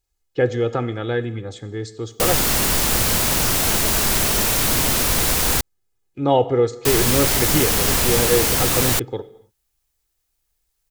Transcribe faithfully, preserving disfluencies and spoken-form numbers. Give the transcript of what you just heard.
que ayuda también a la eliminación de estos parásitos. No, pero es que no es Mesías, Mesías es altamente corto.